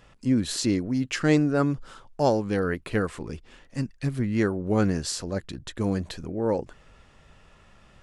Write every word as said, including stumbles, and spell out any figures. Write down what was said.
You see, we train them all very carefully, and every year one is selected to go into the world.